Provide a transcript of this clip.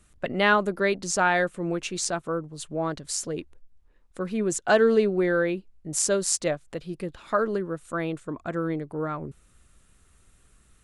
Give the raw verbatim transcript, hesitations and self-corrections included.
But now the great desire from which he suffered was want of sleep, for he was utterly weary and so stiff that he could hardly refrain from uttering a groan.